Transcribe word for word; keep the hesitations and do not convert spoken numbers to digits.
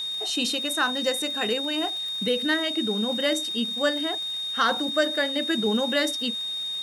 शीशे के सामने जैसे खड़े हुए हैं, देखना है कि दोनों ब्रेस्ट इक्वल हैं। हाथ ऊपर करने पे दोनों ब्रेस्ट